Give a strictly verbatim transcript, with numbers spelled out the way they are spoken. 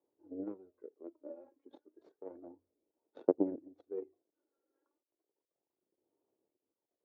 another drip like that, just for this final segment into the